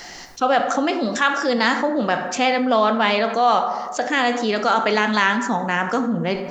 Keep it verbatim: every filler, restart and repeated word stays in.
เขาแบบเขาไม่หุงข้ามคืนนะเขาหุงแบบแช่น้ำร้อนไว้แล้วก็สักห้านาทีแล้วก็เอาไปล้างล้างสองน้ำก็หุงได้